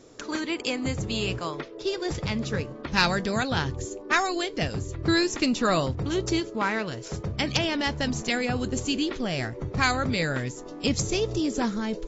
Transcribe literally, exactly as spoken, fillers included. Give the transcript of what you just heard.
Included in this vehicle: keyless entry, power door locks, power windows, cruise control, Bluetooth wireless, an A M F M stereo with a C D player, power mirrors. If safety is a high